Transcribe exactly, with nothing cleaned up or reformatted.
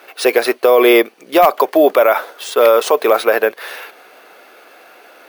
sekä sitten oli Jaakko Puuperä Sotilaslehden